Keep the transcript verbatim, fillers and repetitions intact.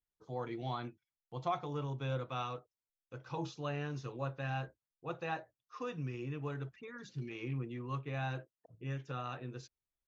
forty-one. We'll talk a little bit about the coastlands and what that what that could mean and what it appears to mean when you look at it uh, in the